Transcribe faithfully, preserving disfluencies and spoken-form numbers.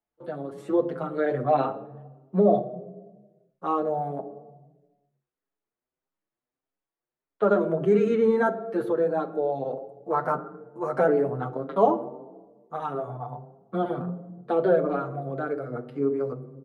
点を絞って考えれば、もう、あの、例えばもうギリギリになってそれがこう、わか、わかるようなこと、あの、うん、例えばもう誰かが急病